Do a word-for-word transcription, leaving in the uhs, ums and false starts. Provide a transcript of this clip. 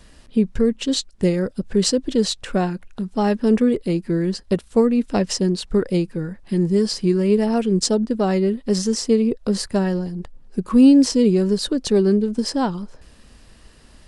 He purchased there a precipitous tract of five hundred acres at forty-five cents per acre, and this he laid out and subdivided as the city of Skyland, the Queen City of the Switzerland of the South.